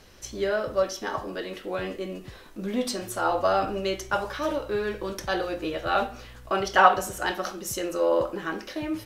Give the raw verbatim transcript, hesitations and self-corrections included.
Hier wollte ich mir auch unbedingt holen in Blütenzauber mit Avocadoöl und Aloe Vera. Und ich glaube, das ist einfach ein bisschen so eine Handcreme